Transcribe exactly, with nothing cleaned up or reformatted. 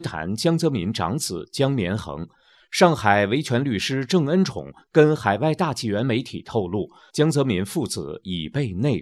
谈江泽民长子江绵恒。上海维权律师郑恩宠跟海外大纪元媒体透露，江泽民父子已被内